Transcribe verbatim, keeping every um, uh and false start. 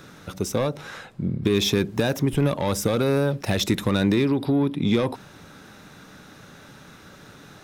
اقتصاد به شدت میتونه آثار تشدید کننده رکود یا